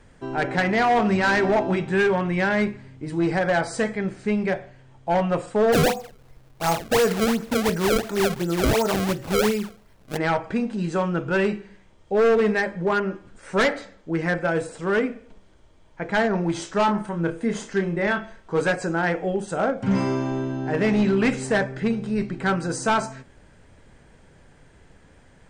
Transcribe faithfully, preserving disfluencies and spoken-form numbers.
Okay, now on the A, what we do on the A is we have our second finger on the four, our third ring finger directly below it on the G, and our pinkies on the B, all in that one fret. We have those three. Okay, and we strum from the fifth string down, because that's an A also. And then he lifts that pinky, it becomes a sus.